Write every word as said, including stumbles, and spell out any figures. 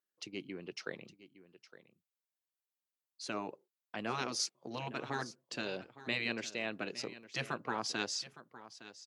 to get you into training, to get you into training. So I know that was a little bit hard to maybe understand, but it's a different process. Different process.